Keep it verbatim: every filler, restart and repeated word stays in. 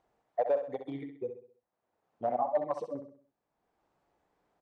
هدف جميل جدا. يعني عمل مثلا